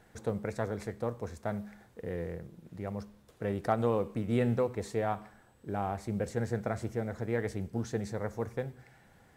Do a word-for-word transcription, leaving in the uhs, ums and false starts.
Estas empresas del sector pues están, eh, digamos, predicando, pidiendo que sean las inversiones en transición energética que se impulsen y se refuercen,